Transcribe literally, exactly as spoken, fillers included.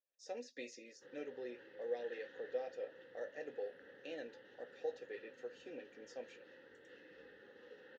Some species, notably Aralia cordata, are edible and are cultivated for human consumption.